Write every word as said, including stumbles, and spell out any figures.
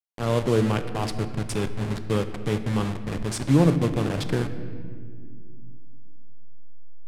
I love the way Mike Prosper puts it in his book, Faith Among the Campus. If you want a book on Esther,